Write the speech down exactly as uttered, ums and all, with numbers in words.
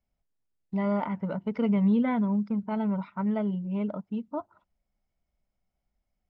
لا لا، هتبقى فكرة جميلة. انا ممكن فعلا اروح عاملة اللي هي القطيفة.